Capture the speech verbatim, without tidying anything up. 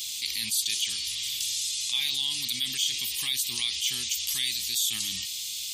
and Stitcher. I, along with the membership of Christ the Rock Church, pray that this sermon